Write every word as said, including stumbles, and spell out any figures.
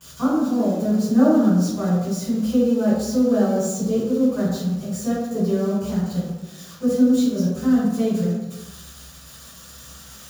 On the whole, there was no one on the Spartacus whom Katy liked so well as sedate little Gretchen, except the dear old captain, with whom she was a prime favorite.